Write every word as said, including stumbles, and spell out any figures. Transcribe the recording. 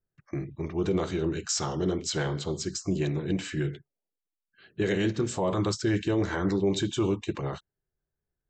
und wurde nach ihrem Examen am zweiundzwanzigsten Jänner entführt. Ihre Eltern fordern, dass die Regierung handelt und sie zurückgebracht